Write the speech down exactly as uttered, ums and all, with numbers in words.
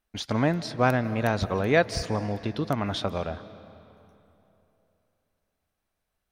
Els instruments varen mirar esglaiats la multitud amenaçadora.